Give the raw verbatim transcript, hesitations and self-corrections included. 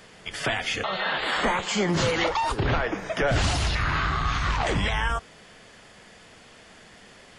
Faction. Faction, baby. Nice guy.